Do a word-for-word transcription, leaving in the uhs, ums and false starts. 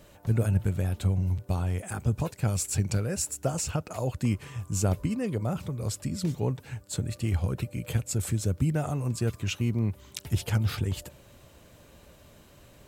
wenn du eine Bewertung bei Apple Podcasts hinterlässt. Das hat auch die Sabine gemacht und aus diesem Grund zünde ich die heutige Kerze für Sabine an und sie hat geschrieben, ich kann schlecht